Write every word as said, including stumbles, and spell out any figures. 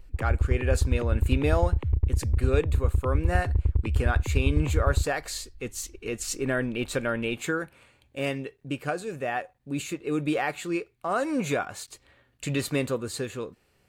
God created us male and female. It's good to affirm that. We cannot change our sex. It's it's in our it's in our nature. And because of that, we should it would be actually unjust to dismantle the social